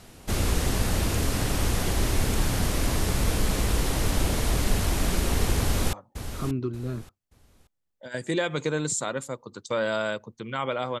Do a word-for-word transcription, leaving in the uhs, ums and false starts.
الحمد لله. آه، في لعبة كده لسه عارفها، كنت تف... كنت بنلعب على القهوة